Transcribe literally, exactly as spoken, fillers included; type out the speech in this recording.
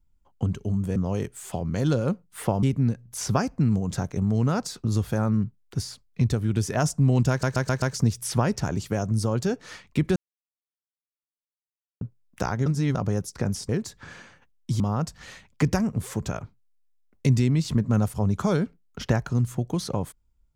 Und um wenn neu formelle Form jeden zweiten Montag im Monat, sofern das Interview des ersten Montags nicht zweiteilig werden sollte, gibt es, da geben Sie aber jetzt ganz wild, jemand Gedankenfutter, indem ich mit meiner Frau Nicole stärkeren Fokus auf